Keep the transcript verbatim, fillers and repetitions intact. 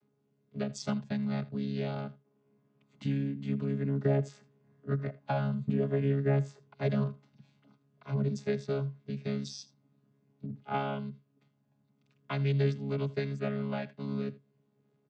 that's something that we, uh, do you, do you believe in regrets? Regret, um, do you have any regrets? I don't. I wouldn't say so, because, um, I mean, there's little things that are like, ooh, it,